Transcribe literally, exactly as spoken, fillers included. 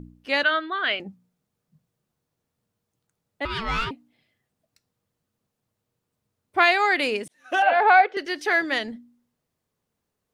Get online. Anyway. Priorities. They're hard to determine.